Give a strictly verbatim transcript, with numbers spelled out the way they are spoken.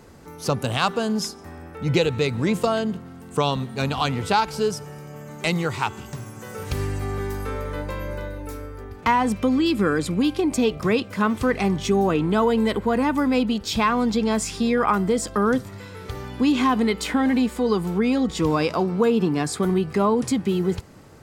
Something happens, you get a big refund from on your taxes, and you're happy. As believers, we can take great comfort and joy knowing that whatever may be challenging us here on this earth, we have an eternity full of real joy awaiting us when we go to be with